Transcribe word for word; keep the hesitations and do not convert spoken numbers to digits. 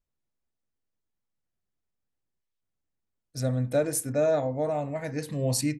ذا مينتالست ده عبارة عن واحد اسمه وسيط